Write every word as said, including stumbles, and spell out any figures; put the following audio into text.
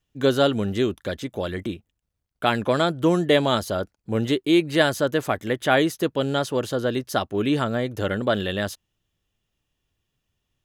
गजाल म्हणजे उदकाची क्वॉलिटी. काणकोणांत दोन डॅमां आसात, म्हणजे एक जें आसा तें फाटले चाळीस ते पन्नास वर्सां जालीं चापोली हांगा एक धरण बांदलेलें आसा.